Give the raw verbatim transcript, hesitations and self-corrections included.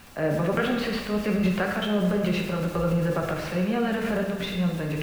Bo wyobrażam sobie, sytuacja będzie taka, że odbędzie się prawdopodobnie debata w Sejmie, ale referendum się nie odbędzie.